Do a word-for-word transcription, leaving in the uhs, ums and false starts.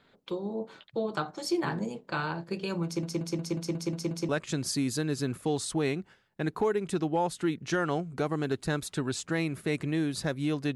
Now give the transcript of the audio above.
또 뭐 나쁘진 않으니까 그게 뭐 찜찜찜찜찜찜찜찜 Election season is in full swing, and according to the Wall Street Journal, government attempts to restrain fake news have yielded